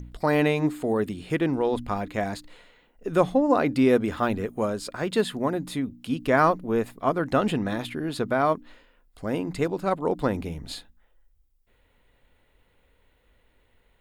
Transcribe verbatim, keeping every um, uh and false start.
planning for the Hidden Roles podcast, the whole idea behind it was I just wanted to geek out with other dungeon masters about playing tabletop role-playing games.